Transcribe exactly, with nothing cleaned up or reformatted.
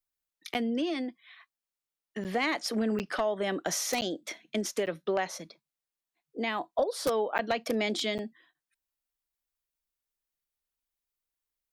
And then that's when we call them a saint instead of blessed. Now, also, I'd like to mention